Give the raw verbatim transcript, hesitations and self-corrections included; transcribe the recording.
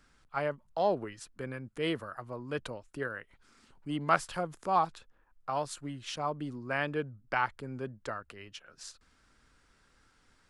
I have always been in favor of a little theory. We must have thought, else we shall be landed back in the Dark Ages.